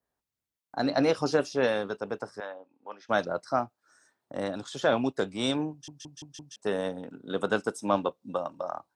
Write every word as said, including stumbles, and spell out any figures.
אני, אני חושב ש... ואתה בטח, בוא נשמע את דעתך, אני חושב שהיום מותגים לבדל את עצמם ב... ב... ב...